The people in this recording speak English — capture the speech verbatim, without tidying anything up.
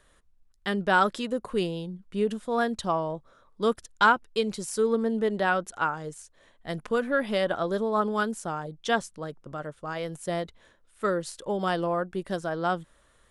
And Balki the queen, beautiful and tall, looked up into Suleiman bin Daud's eyes, and put her head a little on one side, just like the butterfly, and said, "First, O my lord, because I love